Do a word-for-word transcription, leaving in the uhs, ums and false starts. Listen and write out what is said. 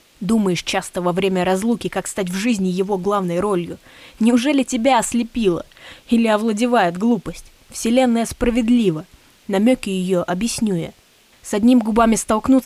Думаешь часто во время разлуки, как стать в жизни его главной ролью. Неужели тебя ослепило? Или овладевает глупость? Вселенная справедлива. Намеки ее объясню я. С одним губами столкнуться